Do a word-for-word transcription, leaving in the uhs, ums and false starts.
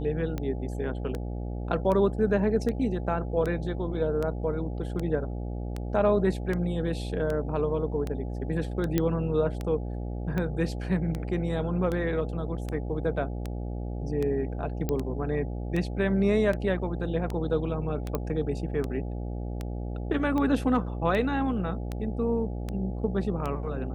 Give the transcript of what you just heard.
Level দিয়ে দিছে আসলে। আর পরবর্তীতে দেখা গেছে কি যে তার পরের যে কবিরা, তার পরের উত্তরসূরি যারা, তারাও দেশপ্রেম নিয়ে বেশ ভালো ভালো কবিতা লিখছে। বিশেষ করে জীবনানন্দ দাশ তো দেশপ্রেমকে নিয়ে এমনভাবে রচনা করছে কবিতাটা যে আর কি বলবো, মানে দেশপ্রেম নিয়েই আর কি কবিতা লেখা কবিতাগুলো আমার সব থেকে বেশি ফেভারিট। প্রেমের কবিতা শোনা হয় না এমন না, কিন্তু খুব বেশি ভালো লাগে না।